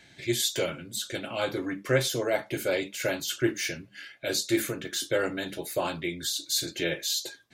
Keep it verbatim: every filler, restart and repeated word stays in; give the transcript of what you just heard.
Histones can either repress or activate transcription, as different experimental findings suggest.